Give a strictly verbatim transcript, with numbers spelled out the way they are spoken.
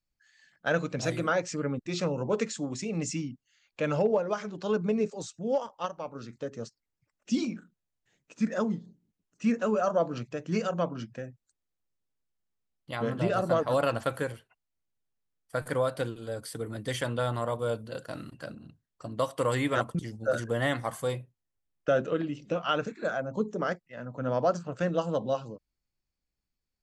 انا كنت مسجل ايوه. معاه اكسبيرمنتيشن وروبوتكس وسي ان سي. كان هو لوحده طالب مني في اسبوع اربع بروجكتات يا اسطى. كتير، كتير قوي، كتير قوي. اربع بروجكتات ليه؟ اربع بروجكتات يا عم ده ليه ده كان اربع؟ حوار. انا فاكر فاكر وقت الاكسبيرمنتيشن ده، يا نهار ابيض، كان كان كان ضغط رهيب. انا كنتش ما كنتش بنام حرفيا. انت هتقول لي طب على فكره انا كنت معاك، يعني كنا مع بعض حرفيا لحظه بلحظه.